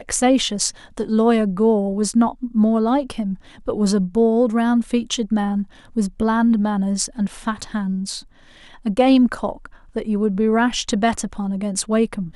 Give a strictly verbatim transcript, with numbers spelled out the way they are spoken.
vexatious that Lawyer Gore was not more like him, but was a bald, round-featured man with bland manners and fat hands, a gamecock that you would be rash to bet upon against Wakem.